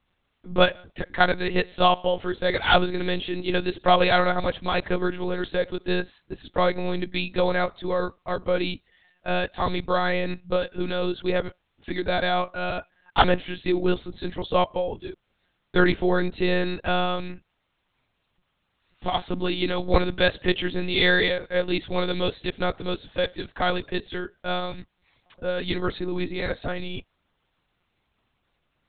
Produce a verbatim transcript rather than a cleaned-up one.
but t- kind of to hit softball for a second, I was going to mention, you know, this probably, I don't know how much my coverage will intersect with this. This is probably going to be going out to our, our buddy uh, Tommy Bryan, but who knows? We haven't figured that out. Uh, I'm interested to see what Wilson Central softball will do. thirty-four and ten, um, possibly, you know, one of the best pitchers in the area, at least one of the most, if not the most effective, Kylie Pitzer, um, uh, University of Louisiana signee.